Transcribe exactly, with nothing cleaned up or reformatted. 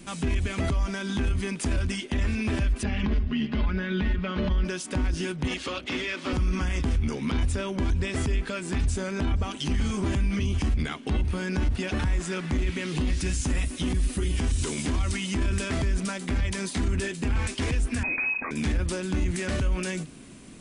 Baby, I'm gonna live until the end of time. We gonna live among the stars, you'll be forever mine. No matter what they say, cause it's all about you and me. Now open up your eyes, oh baby, I'm here to set you free. Don't worry, your love is my guidance through the darkest night. I'll never leave you alone again.